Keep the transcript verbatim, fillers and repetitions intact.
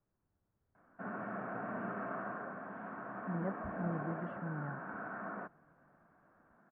Нет, ты не любишь меня.